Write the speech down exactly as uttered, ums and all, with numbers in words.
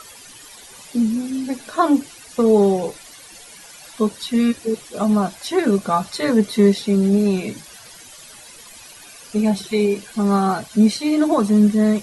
うん、で、関東と中部、あ、まあ、中部か。中部中心に、東かな。西の方全然